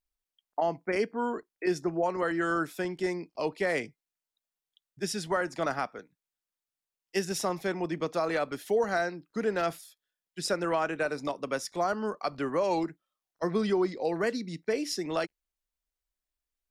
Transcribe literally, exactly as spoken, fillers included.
on paper is the one where you're thinking, okay, this is where it's going to happen. Is the San Fermo di Battaglia beforehand good enough to send a rider that is not the best climber up the road, or will you already be pacing like